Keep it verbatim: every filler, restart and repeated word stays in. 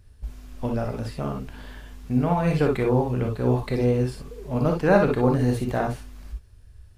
o la relación no es lo que vos, lo que vos querés, o no te da lo que vos necesitas,